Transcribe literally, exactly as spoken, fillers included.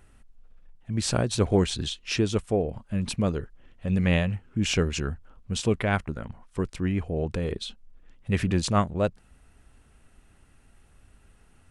And besides the horses, she has a foal and its mother, and the man who serves her must look after them for three whole days. And if he does not let